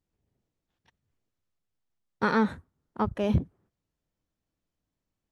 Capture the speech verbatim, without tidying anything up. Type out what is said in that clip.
Ah, ah, oke.